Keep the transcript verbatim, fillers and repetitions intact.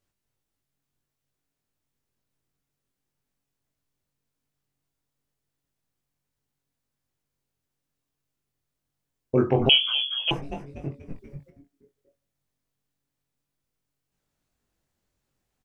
Col popò.